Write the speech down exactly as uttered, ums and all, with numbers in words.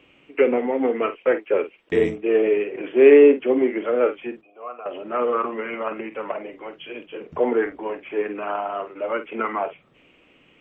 Mama manufacturers and they Jomi Gazala as another room, and comrade Gonche, and Lavachina Mas.